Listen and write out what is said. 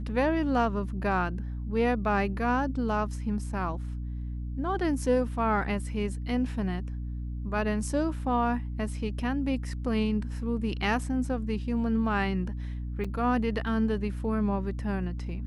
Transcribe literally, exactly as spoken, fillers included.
the very love of God, whereby God loves himself, not in so far as he is infinite, but in so far as he can be explained through the essence of the human mind regarded under the form of eternity.